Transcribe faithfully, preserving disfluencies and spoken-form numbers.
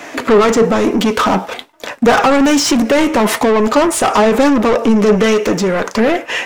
provided by GitHub. The R N A-seq data of colon cancer are available in the data directory